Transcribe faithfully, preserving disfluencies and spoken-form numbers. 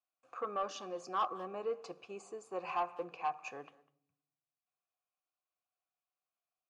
Promotion is not limited to pieces that have been captured.